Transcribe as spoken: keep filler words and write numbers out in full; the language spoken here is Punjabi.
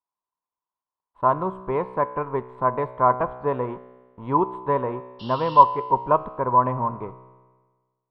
ਸਾਨੂੰ ਸਪੇਸ ਸੈਕਟਰ ਵਿੱਚ ਸਾਡੇ ਸਟਾਰਟਅਪਸ ਦੇ ਲਈ ਯੂਥਸ ਦੇ ਲਈ ਨਵੇਂ ਮੌਕੇ ਉਪਲਬਧ ਕਰਵਾਉਣੇ ਹੋਣਗੇ।